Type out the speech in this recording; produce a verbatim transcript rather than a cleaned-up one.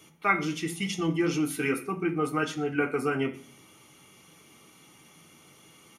также частично удерживает средства, предназначенные для оказания